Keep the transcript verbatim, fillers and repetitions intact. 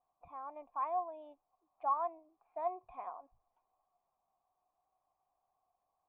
Town, and finally Johnson Town.